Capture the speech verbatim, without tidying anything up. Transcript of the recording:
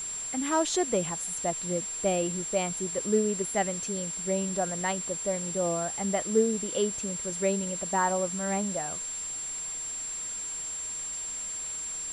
And how should they have suspected it, they who fancied that Louis the Seventeenth reigned on the ninth of Thermidor, and that Louis the Eighteenth was reigning at the Battle of Marengo?